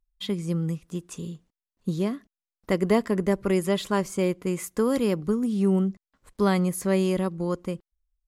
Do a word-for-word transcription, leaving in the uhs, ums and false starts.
наших земных детей. Я, тогда, когда произошла вся эта история, был юн в плане своей работы